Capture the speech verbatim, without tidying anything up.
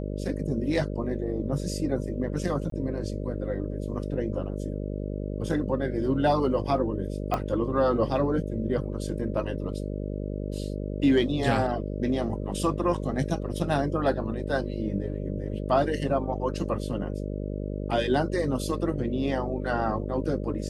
¿sabes que tendrías? Ponerle, no sé si eran, me parece que bastante menos de cincuenta, la que pensé, unos treinta no sé. O sea que ponerle de un lado de los árboles hasta el otro lado de los árboles tendrías unos setenta metros. Y venía, veníamos nosotros con estas personas dentro de la camioneta de, mi, de, de mis padres, éramos ocho personas. Adelante de nosotros venía una, un auto de policía